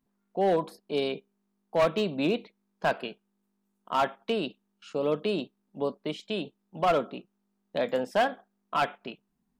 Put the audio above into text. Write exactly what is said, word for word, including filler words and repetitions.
Quotes এ কটি bit থাকে? আটটি, ষোলোটি, বত্রিশটি, বারোটি? রাইট অ্যান্সার আটটি।